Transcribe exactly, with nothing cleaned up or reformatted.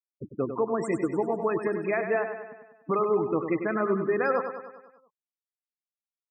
¿Cómo es esto? ¿Cómo puede ser que haya productos que están adulterados